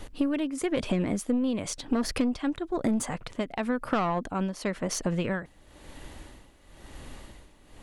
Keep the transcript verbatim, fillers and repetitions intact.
he would exhibit him as the meanest, most contemptible insect that ever crawled on the surface of the earth.